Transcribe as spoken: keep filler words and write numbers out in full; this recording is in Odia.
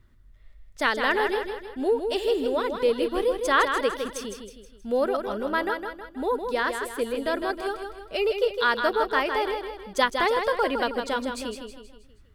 ଚାଲାଣରେ ମୁଁ ଏହି ନୂଆ ଡେଲିଭରି ଚାର୍ଜ ଦେଖିଛି। ମୋର ଅନୁମାନ, ମୋ ଗ୍ୟାସ୍ ସିଲିଣ୍ଡର୍ ମଧ୍ୟ ଏଣିକି ଆଦବ କାଏଦାରେ ଯାତାୟାତ କରିବାକୁ ଚାହୁଁଛି।